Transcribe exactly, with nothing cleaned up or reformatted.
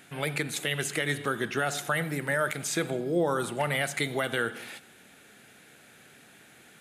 Lincoln's famous Gettysburg Address framed the American Civil War as one asking whether